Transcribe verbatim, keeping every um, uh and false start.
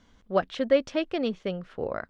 What should they take anything for?